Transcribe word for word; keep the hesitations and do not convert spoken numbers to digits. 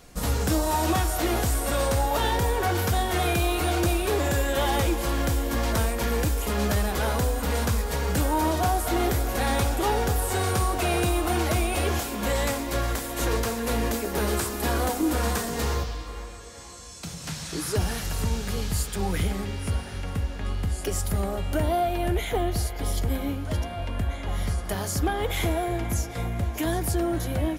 Sag, wo gehst du hin? Gehst vorbei und hörst mich nicht, dass mein Herz grad zu dir